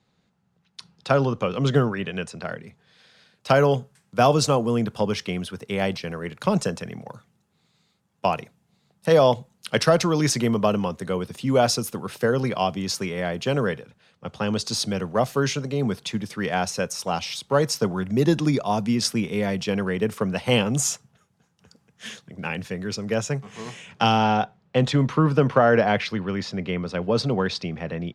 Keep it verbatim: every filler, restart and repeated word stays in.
Title of the post. I'm just going to read it in its entirety. Title, Valve is not willing to publish games with A I-generated content anymore. Body. Hey all, I tried to release a game about a month ago with a few assets that were fairly obviously A I-generated. My plan was to submit a rough version of the game with two to three assets slash sprites that were admittedly obviously A I-generated from the hands, like nine fingers I'm guessing, uh-huh. uh, and to improve them prior to actually releasing the game, as I wasn't aware Steam had any